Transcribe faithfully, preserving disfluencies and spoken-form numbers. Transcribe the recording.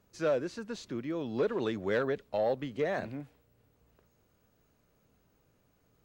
Uh, this is the studio literally where it all began. Mm-hmm.